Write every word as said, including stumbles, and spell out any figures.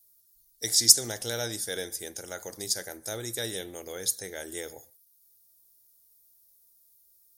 Existe una clara diferencia entre la cornisa cantábrica y el noroeste gallego.